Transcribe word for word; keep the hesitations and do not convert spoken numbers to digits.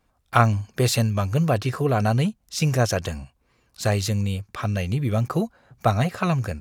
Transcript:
आं बेसेन बांगोन बादिखौ लानानै जिंगा जादों, जाय जोंनि फान्नायनि बिबांखौ बाङाइ खालामगोन।